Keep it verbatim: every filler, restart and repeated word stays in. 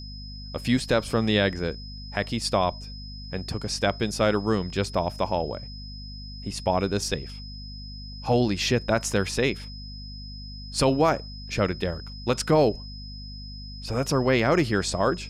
A few steps from the exit, Hecky stopped and took a step inside a room just off the hallway. He spotted a safe. Holy shit, that's their safe. So what? Shouted Derek. Let's go. So that's our way out of here, Sarge.